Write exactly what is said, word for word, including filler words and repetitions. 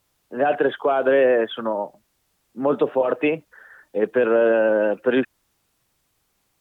le altre squadre sono molto forti e per, per